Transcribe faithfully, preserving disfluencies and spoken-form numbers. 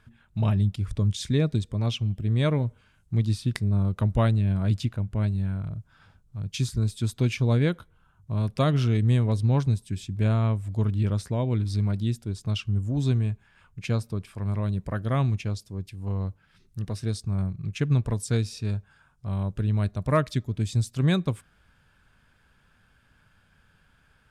маленьких в том числе. То есть по нашему примеру мы действительно компания, ай ти-компания численностью сто человек, также имеем возможность у себя в городе Ярославль взаимодействовать с нашими вузами, участвовать в формировании программ, участвовать в непосредственно учебном процессе, принимать на практику. То есть инструментов